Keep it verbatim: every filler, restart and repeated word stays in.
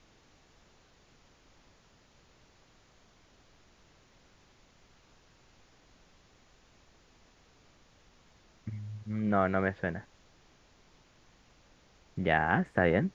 No, no me suena. Ya, está bien.